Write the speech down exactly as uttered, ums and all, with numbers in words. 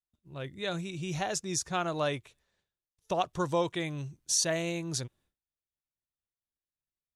Like, you know, he, he has these kind of like thought-provoking sayings and